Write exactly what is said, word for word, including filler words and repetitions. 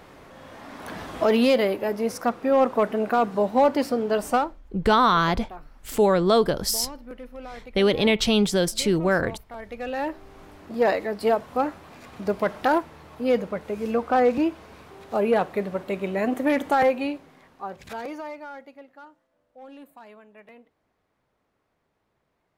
और ये रहेगा जी इसका प्योर कॉटन का बहुत ही सुंदर सा God for logos. They would interchange those two words. Article है, ये आएगा जी आपका दुपट्टा, ये दुपट्टे की लुक आएगी और ये आपके दुपट्टे की लेंथ विड्थ आएगी और प्राइस आएगा आर्टिकल का ओनली फाइव हंड्रेड एंड